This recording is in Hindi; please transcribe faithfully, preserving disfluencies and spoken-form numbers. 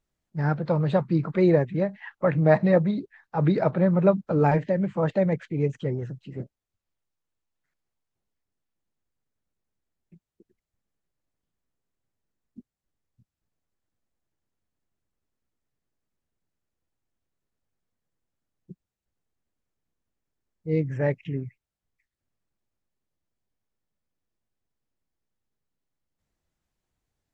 यहाँ पे तो हमेशा पीक पे ही रहती है. बट मैंने अभी अभी अपने मतलब लाइफ टाइम में फर्स्ट टाइम एक्सपीरियंस किया ये सब चीजें. Exactly exactly.